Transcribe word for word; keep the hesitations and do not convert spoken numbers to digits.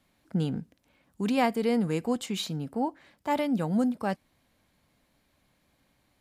님, 우리 아들은 외고 출신이고 딸은 영문과